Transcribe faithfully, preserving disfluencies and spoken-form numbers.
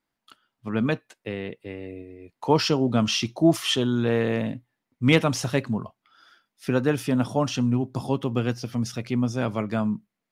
אבל באמת, כושר הוא גם שיקוף של מי אתה משחק מולו. פילדלפיה נכון שהם נראו פחות או ברצף המשחקים הזה, אבל גם